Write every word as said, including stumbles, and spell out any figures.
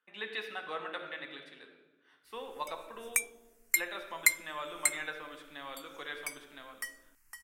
Neglect చేసిన government of India neglect చేయలేదు. So ఒకప్పుడు లెటర్స్ పంపించుకునే వాళ్ళు, మనీ ఆర్డర్స్ పంపించుకునే వాళ్ళు, కొరియర్స్ పంపించుకునే వాళ్ళు.